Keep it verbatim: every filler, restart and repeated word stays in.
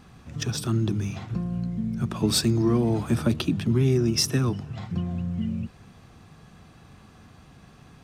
just under me, a pulsing roar if I keep really still.